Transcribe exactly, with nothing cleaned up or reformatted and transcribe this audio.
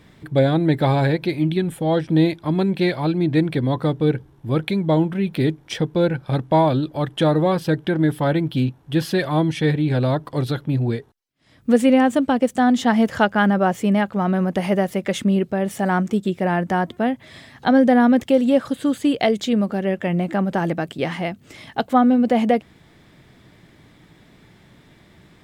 एक बयान में कहा है कि इंडियन फौज ने अमन के आलमी दिन के मौका पर वर्किंग बाउंड्री के छपर, हरपाल और चारवाह सेक्टर में फायरिंग की, जिससे आम शहरी हलाक और जख्मी हुए। वज़ीर आज़म पाकिस्तान शाहिद खाकान अब्बासी ने अक़वाम मुत्तहिदा से कश्मीर पर सलामती की करारदाद पर अमल दरामद के लिए खुसूसी एलची मुकर्रर करने का मुतालबा किया है। अक़वाम मुत्तहिदा